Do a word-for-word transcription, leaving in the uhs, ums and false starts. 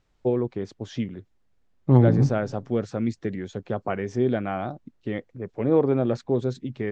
todo lo que es posible, gracias Mm, a esa fuerza misteriosa que aparece de la nada, que le pone orden a las cosas y que